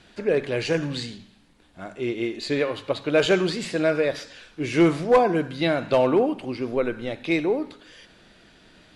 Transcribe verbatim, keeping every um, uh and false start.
avec la jalousie. Hein, et, et c'est parce que la jalousie, c'est l'inverse. Je vois le bien dans l'autre, ou je vois le bien qu'est l'autre,